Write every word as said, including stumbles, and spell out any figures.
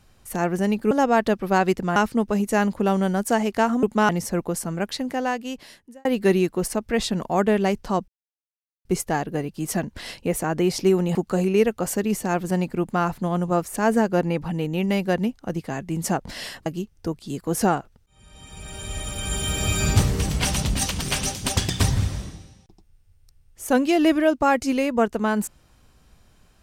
सार्वजनिक रूपबाट प्रभावित आफ्नो पहिचान खुलाउन नचाहेका रूपमा मानिसहरूको संरक्षणका लागि जारी गरिएको सप्रेसन अर्डरलाई थप विस्तार गरेकी छन्। यस आदेशले उनीहरू कहिले र कसरी सार्वजनिक रूपमा आफ्नो अनुभव साझा गर्ने भन्ने निर्णय गर्ने अधिकार दिन्छ लागि तोकिएको छ। संघीय लिबरल पार्टीले वर्तमान